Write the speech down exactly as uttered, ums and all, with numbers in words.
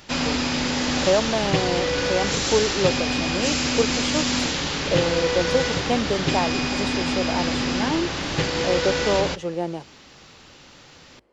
כיום קיים טיפול לא פרשני, טיפול פשוט באמצעות התקן דנטלי, זה שיושב על השיניים, דוקטור ז'וליאן יעקב.